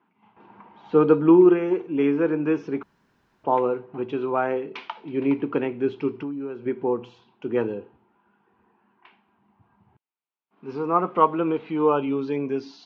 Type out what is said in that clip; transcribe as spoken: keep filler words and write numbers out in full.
So the Blu-ray laser in this requires power, which is why you need to connect this to two U S B ports together. This is not a problem if you are using this